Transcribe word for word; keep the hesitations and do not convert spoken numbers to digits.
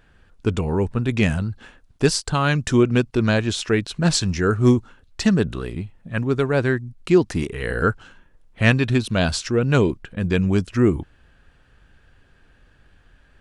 The door opened again, this time to admit the magistrate's messenger, who timidly, and with a rather guilty air, handed his master a note and then withdrew.